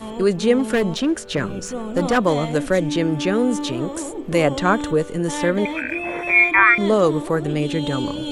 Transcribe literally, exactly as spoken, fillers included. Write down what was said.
It was Jim Fred Jinx Jones, the double of the Fred Jim Jones Jinx they had talked with in the servant low before the major domo.